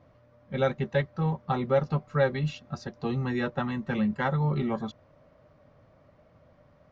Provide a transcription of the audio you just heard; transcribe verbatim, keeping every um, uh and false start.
El arquitecto Alberto Prebisch aceptó inmediatamente el encargo y lo resolvió.